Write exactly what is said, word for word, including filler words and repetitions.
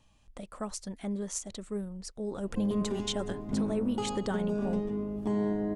They crossed an endless set of rooms, all opening into each other, till they reached the dining hall.